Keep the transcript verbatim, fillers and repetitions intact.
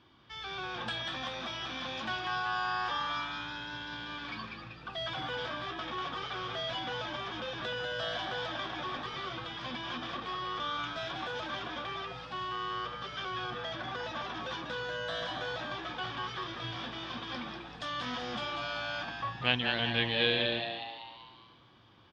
And you're ending a